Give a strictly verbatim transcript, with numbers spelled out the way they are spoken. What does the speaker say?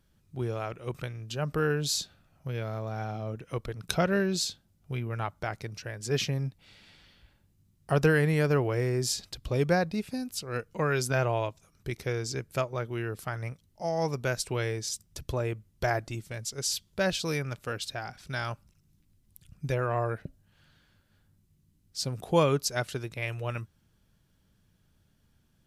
We allowed open jumpers. We allowed open cutters. We were not back in transition. Are there any other ways to play bad defense, or or is that all of them? Because it felt like we were finding all the best ways to play bad defense, especially in the first half. Now, there are some quotes after the game. One